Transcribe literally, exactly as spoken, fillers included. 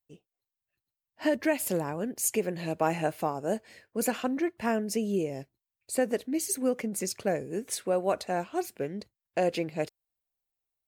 Her dress allowance, given her by her father, was a hundred pounds a year, so that Missus Wilkins's clothes were what her husband, urging her